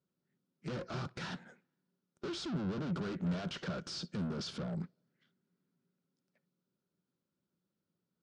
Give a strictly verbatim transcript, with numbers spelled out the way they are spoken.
Yeah, oh God. There's some really great match cuts in this film.